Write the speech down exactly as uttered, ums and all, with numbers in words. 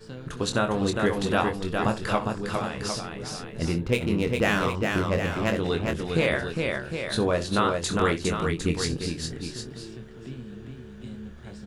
It was not only drifted out, but covered with ice, and in taking it down, we had to handle it with care, so as not to break it in pieces.